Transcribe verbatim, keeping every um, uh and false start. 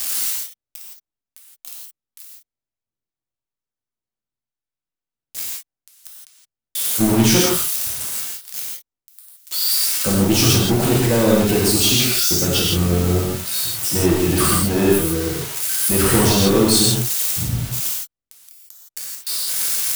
Le nourriture. La nourriture, j'aime beaucoup les plats avec exotiques, c'est pas que j'aime euh, des fruits de mer, euh, des fruits en général aussi.